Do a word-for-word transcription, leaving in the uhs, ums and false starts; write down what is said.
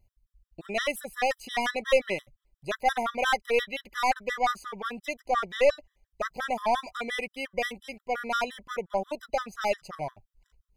उन्नीस सौ छियानवे में जखन हमरा क्रेडिट कार्ड देबासँ वंचित कऽ देल तखन हम अमेरिकी बैंकिंग प्रणाली पर बहुत तमसायल छलहुँ।